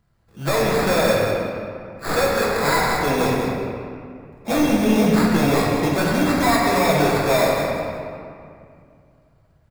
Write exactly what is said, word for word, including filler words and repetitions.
No, sir. Cedric has to leave. He needs to leave because he's talking all this stuff.